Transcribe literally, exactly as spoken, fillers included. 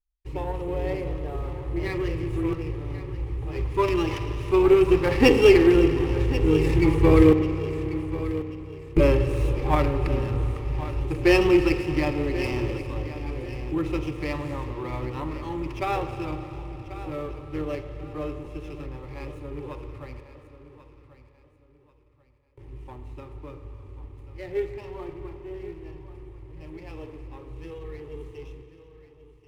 falling away, and uh, we have like these really like funny like photos of it. It's like a really really sweet photo. That's part of the the family's like together again. It's like, we're such a family on the road, and I'm an only child, so so they're like the brothers and sisters I never had. So there's lots of pranks, fun stuff. But yeah, here's kind of where I do my thing, and then and then we have like this auxiliary little station.